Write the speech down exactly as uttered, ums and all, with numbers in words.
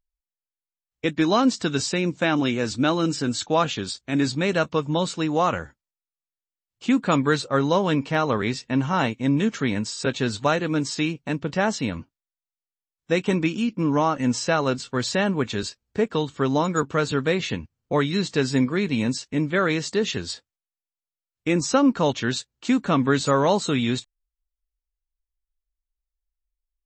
It belongs to the same family as melons and squashes and is made up of mostly water. Cucumbers are low in calories and high in nutrients such as vitamin C and potassium. They can be eaten raw in salads or sandwiches, pickled for longer preservation, or used as ingredients in various dishes. In some cultures, cucumbers are also used